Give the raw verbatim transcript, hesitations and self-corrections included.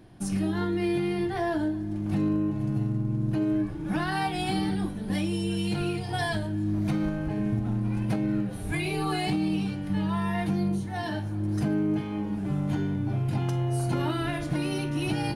It's coming up, riding with lady love, freeway cars and trucks, stars begin.